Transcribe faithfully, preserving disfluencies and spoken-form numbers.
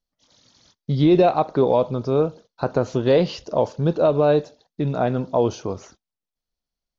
Jeder Abgeordnete hat das Recht auf Mitarbeit in einem Ausschuss.